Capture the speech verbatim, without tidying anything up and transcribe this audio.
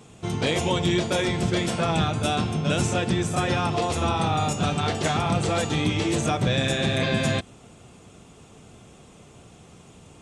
Bem bonita e enfeitada, dança de saia rodada na casa de Isabel.